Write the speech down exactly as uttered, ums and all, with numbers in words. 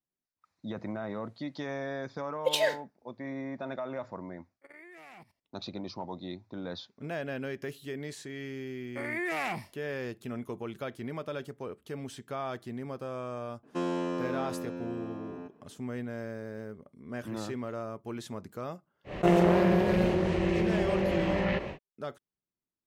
για τη Νέα Υόρκη και θεωρώ ότι ήταν καλή αφορμή να ξεκινήσουμε από εκεί. Τι λες? Ναι, ναι, εννοείται. Έχει γεννήσει και κοινωνικοπολιτικά κινήματα αλλά και, και μουσικά κινήματα τεράστια που ας πούμε είναι μέχρι ναι. σήμερα πολύ σημαντικά. Η Νέα Υόρκη, εντάξει,